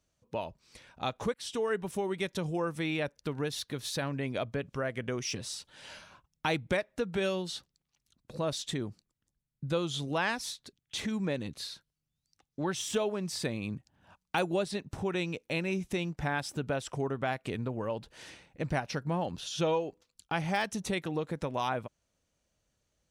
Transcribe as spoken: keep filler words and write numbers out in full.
Ball. A quick story before we get to Horvey, at the risk of sounding a bit braggadocious. I bet the Bills plus two. Those last two minutes were so insane. I wasn't putting anything past the best quarterback in the world in Patrick Mahomes. So I had to take a look at the live.